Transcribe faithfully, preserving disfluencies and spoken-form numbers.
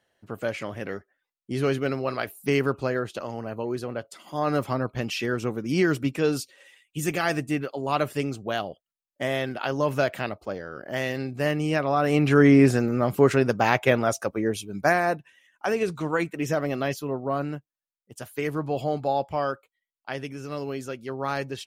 professional hitter. He's always been one of my favorite players to own. I've always owned a ton of Hunter Pence shares over the years because he's a guy that did a lot of things well. And I love that kind of player. And then he had a lot of injuries, and unfortunately the back end last couple of years has been bad. I think it's great that he's having a nice little run. It's a favorable home ballpark. I think there's another way he's like, you ride the